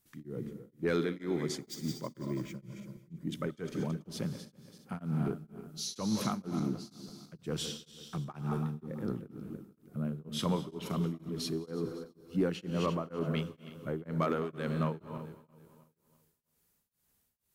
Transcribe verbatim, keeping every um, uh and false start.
period, the elderly over sixty population increased by thirty-one percent. And some families are just abandoning their elderly. And I know some of those families will say, well, he or she never bothered me, like I bother with them now.